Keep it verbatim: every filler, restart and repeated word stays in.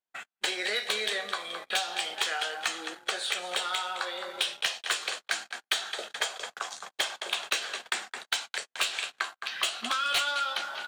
धीरे धीरे मीठा मीठा गीत सुनावे। मारा